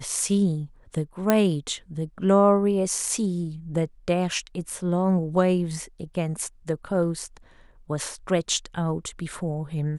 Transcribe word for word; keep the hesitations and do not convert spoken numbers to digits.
sea, the great, the glorious sea that dashed its long waves against the coast, was stretched out before him.